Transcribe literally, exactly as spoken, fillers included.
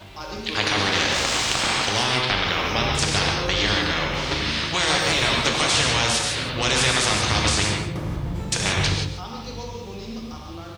I covered it a long time ago, months, about a year ago, where, you know, the question was, what is Amazon promising